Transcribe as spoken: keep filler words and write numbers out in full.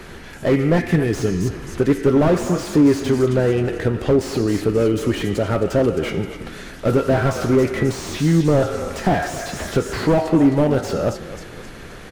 A mechanism that, if the licence fee is to remain compulsory for those wishing to have a television, uh, that there has to be a consumer test to properly monitor